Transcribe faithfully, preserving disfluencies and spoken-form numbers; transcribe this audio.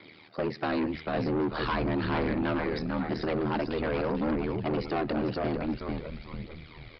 Place values rising move higher and higher numbers, numbers so they know how to carry over, and they start to understand.